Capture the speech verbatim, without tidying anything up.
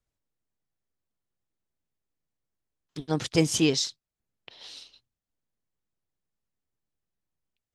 Não pertencias.